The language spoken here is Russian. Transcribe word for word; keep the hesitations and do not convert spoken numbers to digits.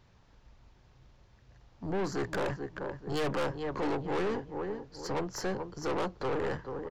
музыка, небо голубое, солнце золотое.